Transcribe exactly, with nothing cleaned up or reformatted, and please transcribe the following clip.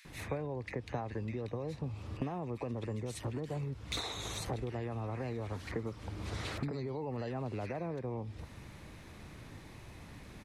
Fuego que te aprendió todo eso. Nada, pues cuando aprendió el tableta, salió la llama barrea y yo arranqué. Me llevó como la llama de la cara, pero